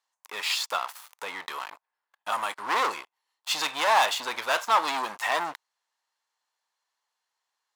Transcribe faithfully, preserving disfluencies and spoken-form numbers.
stuff that you're doing. And I'm like, really? She's like, yeah. She's like, if that's not what you intend